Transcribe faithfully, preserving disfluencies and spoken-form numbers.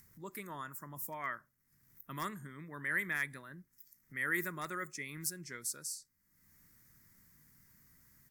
looking on from afar, among whom were Mary Magdalene, Mary the mother of James and Joseph,